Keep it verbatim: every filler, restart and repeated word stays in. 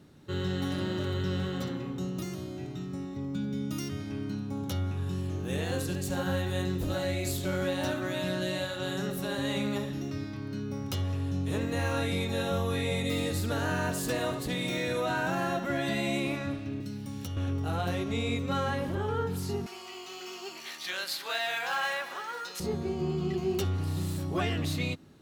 There's a time and place for every living thing, and now you know it is myself to you I bring. I need my heart to be just where I want to be when she